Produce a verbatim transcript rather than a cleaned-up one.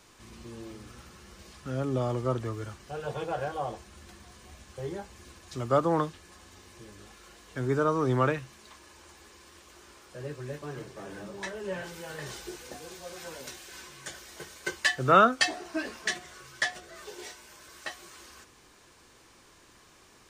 ਇਹ ਲਾਲ ਕਰ ਦਿਓ ਵੀਰਾ ਲਸਣ ਕਰ ਰਿਹਾ ਲਾਲ ਸਹੀ ਆ ਲੱਗਾ ਧੋਣ ਚੰਗੀ ਤਰ੍ਹਾਂ ਧੋਦੀ ਮਾੜੇ ਪਹਿਲੇ ਖੁੱਲੇ ਭਾਂਡੇ ਪਾ ਲੈ ਕਿੱਦਾਂ